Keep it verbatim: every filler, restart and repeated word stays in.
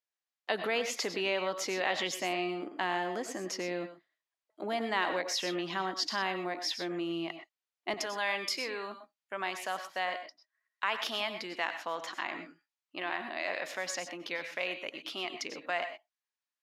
a grace to be able to, as you're saying, uh, listen to when that works for me, how much time works for me, and to learn, too, for myself that I can do that full time. You know, at first I think you're afraid that you can't do, but